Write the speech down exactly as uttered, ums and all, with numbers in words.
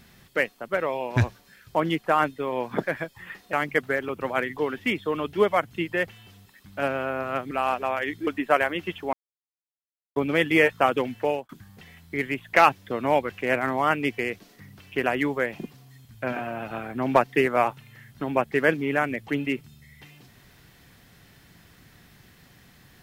aspetta, però ogni tanto è anche bello trovare il gol. Sì, sono due partite, uh, la, la, il gol di Salihamidzic, secondo me lì è stato un po' il riscatto, no? Perché erano anni che, che la Juve uh, non batteva non batteva il Milan, e quindi